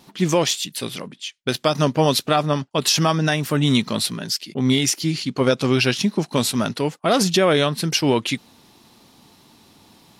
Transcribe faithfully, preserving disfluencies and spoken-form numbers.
wątpliwości, co zrobić. Bezpłatną pomoc prawną otrzymamy na infolinii konsumenckiej u miejskich i powiatowych rzeczników konsumentów oraz w działającym przy U O K I